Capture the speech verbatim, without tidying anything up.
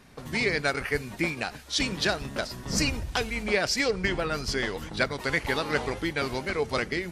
Bien Argentina, sin llantas, sin alineación ni balanceo. Ya no tenés que darle propina al gomero para que